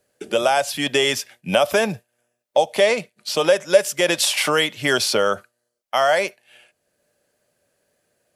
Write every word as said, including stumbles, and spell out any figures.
The last few days, nothing? Okay, so let, let's get it straight here, sir. All right?